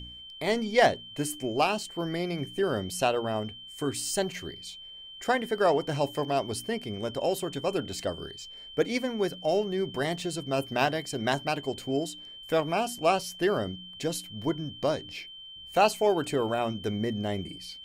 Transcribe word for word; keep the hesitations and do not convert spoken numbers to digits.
And yet, this last remaining theorem sat around for centuries. Trying to figure out what the hell Fermat was thinking led to all sorts of other discoveries. But even with all new branches of mathematics and mathematical tools, Fermat's last theorem just wouldn't budge. Fast forward to around the mid nineties.